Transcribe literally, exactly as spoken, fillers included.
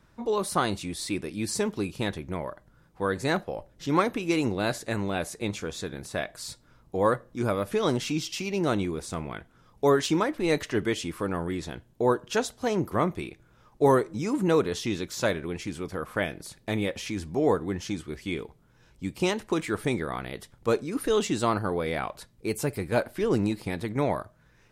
A couple of signs you see that you simply can't ignore. For example, she might be getting less and less interested in sex. Or you have a feeling she's cheating on you with someone. Or she might be extra bitchy for no reason. Or just plain grumpy. Or you've noticed she's excited when she's with her friends, and yet she's bored when she's with you. You can't put your finger on it, but you feel she's on her way out. It's like a gut feeling you can't ignore.